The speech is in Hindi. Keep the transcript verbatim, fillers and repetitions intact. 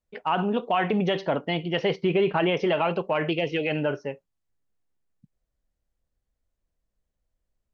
आदमी लोग क्वालिटी भी जज करते हैं कि जैसे स्टिकर ही खाली ऐसी लगाओ तो क्वालिटी कैसी होगी अंदर से।